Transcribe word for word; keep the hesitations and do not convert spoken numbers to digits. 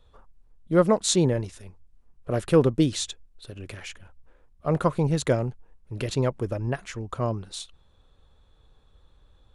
"You have not seen anything, but I've killed a beast," said Lukashka, uncocking his gun and getting up with unnatural calmness.